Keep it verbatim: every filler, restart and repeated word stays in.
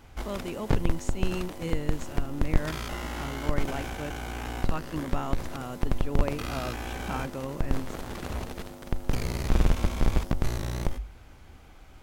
Well, the opening scene is uh, Mayor uh, Lori Lightfoot talking about uh, the joy of Chicago and